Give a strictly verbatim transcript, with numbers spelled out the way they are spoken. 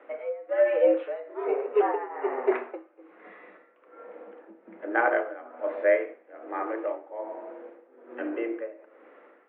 Very interesting. Another one I say, the Mama don't go and be